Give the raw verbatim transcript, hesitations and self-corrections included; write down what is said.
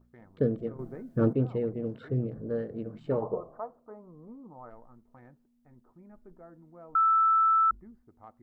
证件，然后并且有这种催眠的一种效果。